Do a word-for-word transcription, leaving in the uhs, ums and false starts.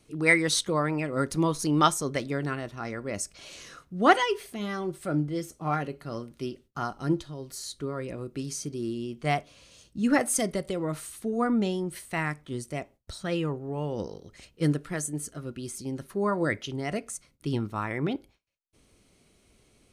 where you're storing it, or it's mostly muscle, that you're not at higher risk. What I found from this article, The uh, Untold Story of Obesity, that you had said that there were four main factors that play a role in the presence of obesity. And the four were genetics, the environment,